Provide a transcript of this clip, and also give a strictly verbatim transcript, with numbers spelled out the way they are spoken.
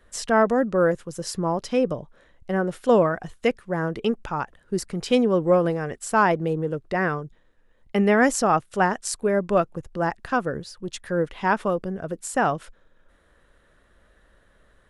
Starboard berth was a small table, and on the floor a thick round ink pot, whose continual rolling on its side made me look down, and there I saw a flat square book with black covers, which curved half open of itself,